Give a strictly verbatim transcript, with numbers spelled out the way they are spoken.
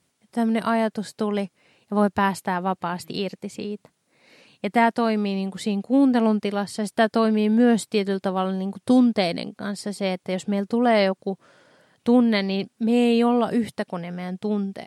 Tämmöinen ajatus tuli ja voi päästää vapaasti irti siitä. Ja tämä toimii niin kuin siinä kuuntelun tilassa ja sitä toimii myös tietyllä tavalla niin kuin tunteiden kanssa se, että jos meillä tulee joku tunne, niin me ei olla yhtä kuin ne meidän tunteet.